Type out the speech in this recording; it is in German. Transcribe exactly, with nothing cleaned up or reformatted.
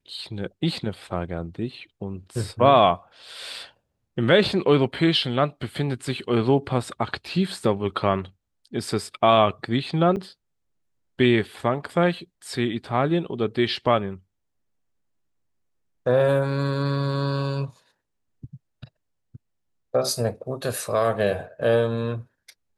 Ich ne, ich ne Frage an dich. Und Mhm. zwar, in welchem europäischen Land befindet sich Europas aktivster Vulkan? Ist es A. Griechenland, B. Frankreich, C. Italien oder D. Spanien? Ähm, Das ist eine gute Frage. Ähm,